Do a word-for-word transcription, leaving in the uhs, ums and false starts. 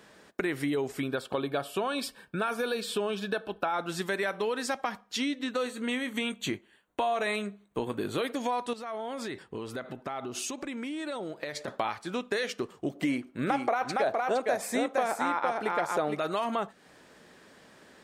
Previa o fim das coligações nas eleições de deputados e vereadores a partir de dois mil e vinte. Porém, por dezoito votos a onze, os deputados suprimiram esta parte do texto, o que, na prática, na prática antecipa, antecipa a aplicação a apli- da norma